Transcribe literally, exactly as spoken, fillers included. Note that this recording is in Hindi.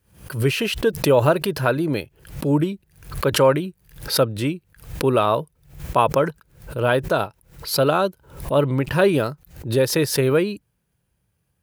विशिष्ट त्योहार की थाली में पूड़ी, कचौड़ी, सब्जी, पुलाव, पापड़, रायता, सलाद और मिठाइयाँ जैसे सेवई